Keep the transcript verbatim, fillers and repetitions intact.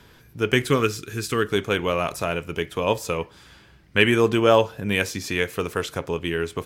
The Big twelve has historically played well outside of the Big twelve, so maybe they'll do well in the S E C for the first couple of years